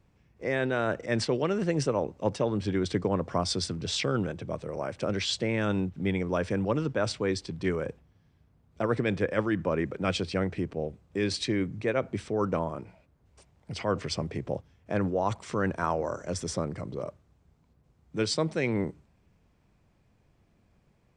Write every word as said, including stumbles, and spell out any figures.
And, uh, and so one of the things that I'll, I'll tell them to do is to go on a process of discernment about their life, to understand the meaning of life. And one of the best ways to do it, I recommend to everybody, but not just young people, is to get up before dawn. It's hard for some people, and walk for an hour as the sun comes up. There's something